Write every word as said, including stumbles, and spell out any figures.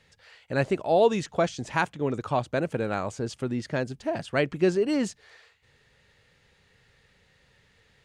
And I think all these questions have to go into the cost-benefit analysis for these kinds of tests, right? Because it is